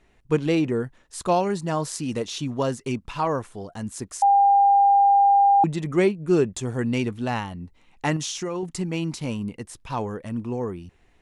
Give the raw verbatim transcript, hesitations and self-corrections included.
But later, scholars now see that she was a powerful and successful who did great good to her native land and strove to maintain its power and glory.